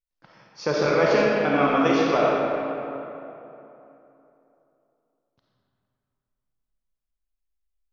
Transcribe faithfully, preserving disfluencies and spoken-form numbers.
Se serveixen en el mateix plat.